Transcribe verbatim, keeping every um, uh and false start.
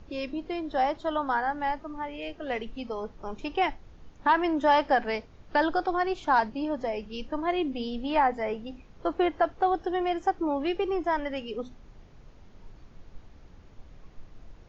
ये भी तो एंजॉय, चलो माना मैं तुम्हारी एक लड़की दोस्त हूँ, ठीक है, हम एंजॉय कर रहे, कल को तुम्हारी शादी हो जाएगी, तुम्हारी बीवी आ जाएगी, तो फिर तब तो वो तुम्हें मेरे साथ मूवी भी नहीं जाने देगी। उस